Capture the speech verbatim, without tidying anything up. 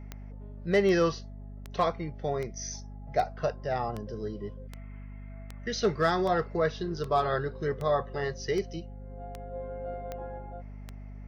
many of those talking points got cut down and deleted. Here's some groundwater questions about our nuclear power plant safety.